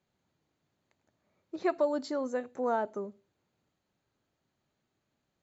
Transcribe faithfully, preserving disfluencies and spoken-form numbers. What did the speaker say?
я получил зарплату